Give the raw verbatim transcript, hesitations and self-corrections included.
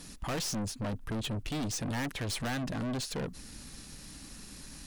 Parsons might preach on peace, and actors Rand and undisturbed.